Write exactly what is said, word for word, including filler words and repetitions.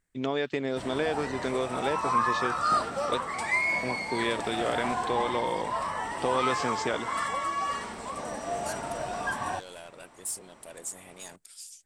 Mi novia tiene dos maletas, yo tengo dos maletas, entonces pues, como cubierto, llevaremos todo lo, todo lo esencial. La verdad que sí me parece genial.